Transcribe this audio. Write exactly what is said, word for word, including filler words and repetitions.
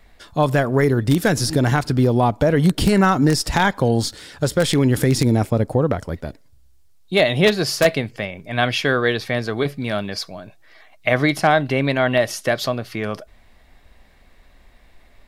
of that Raider defense is going to have to be a lot better. You cannot miss tackles, especially when you're facing an athletic quarterback like that. Yeah, and here's the second thing, and I'm sure Raiders fans are with me on this one. Every time Damon Arnette steps on the field,